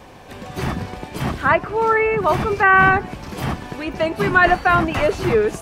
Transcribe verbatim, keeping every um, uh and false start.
Hi Corey, welcome back. We think we might have found the issues.